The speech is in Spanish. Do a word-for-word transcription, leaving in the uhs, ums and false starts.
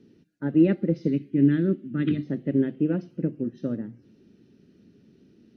Había preseleccionado varias alternativas propulsoras.